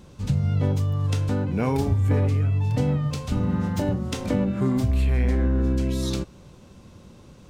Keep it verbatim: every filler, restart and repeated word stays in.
No video, who cares?